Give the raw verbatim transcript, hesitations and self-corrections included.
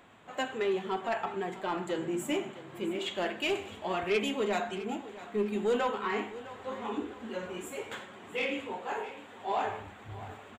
तक मैं यहाँ पर अपना काम जल्दी से फिनिश करके और रेडी हो जाती हूँ, क्योंकि वो लोग आए तो हम जल्दी से रेडी होकर और